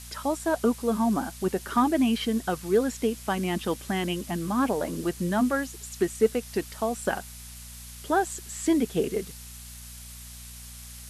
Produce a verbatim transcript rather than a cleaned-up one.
Tulsa, Oklahoma, with a combination of real estate financial planning and modeling with numbers specific to Tulsa, plus syndicated.